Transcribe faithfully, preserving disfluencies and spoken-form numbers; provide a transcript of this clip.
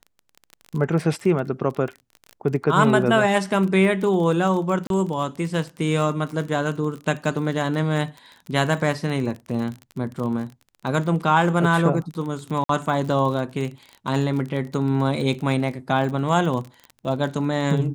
Metro सस्ती है मतलब प्रॉपर, कोई दिक्कत हाँ नहीं होगी मतलब ज़्यादा। एज कम्पेयर टू ओला उबर तो वो बहुत ही सस्ती है, और मतलब ज़्यादा दूर तक का तुम्हें जाने में ज़्यादा पैसे नहीं लगते हैं मेट्रो में। अगर तुम कार्ड बना अच्छा। लोगे तो तुम्हें उसमें और फ़ायदा होगा कि अनलिमिटेड तुम एक महीने का कार्ड बनवा लो, तो अगर तुम्हें हम्म।